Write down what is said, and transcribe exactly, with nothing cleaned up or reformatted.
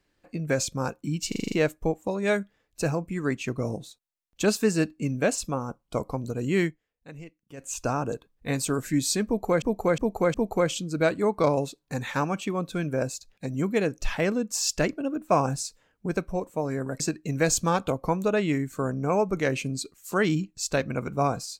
InvestSmart E T F portfolio to help you reach your goals. Just visit invest smart dot com dot a u and hit Get Started. Answer a few simple question, question, question, questions about your goals and how much you want to invest, and you'll get a tailored statement of advice with a portfolio. Visit invest smart dot com dot a u for a no obligations free statement of advice.